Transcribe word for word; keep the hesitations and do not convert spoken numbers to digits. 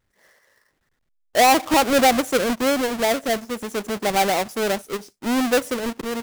Er kommt mir da ein bisschen entgegen und gleichzeitig ist es jetzt mittlerweile auch so, dass ich ihm ein bisschen entgegen